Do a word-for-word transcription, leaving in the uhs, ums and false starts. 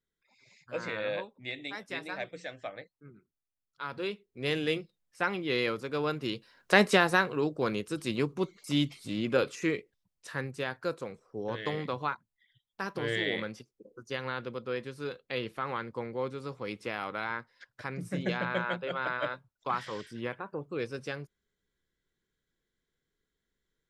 而啊，然后且年龄再加上年龄还不相仿嘞。嗯啊，对，年龄上也有这个问题，再加上如果你自己又不积极的去参加各种活动的对话，大多数我们对，其实也是这样啦，对不对？就是哎，放完工过后就是回家了的啦，看戏啊，对吗？刷手机啊，大多数也是这样。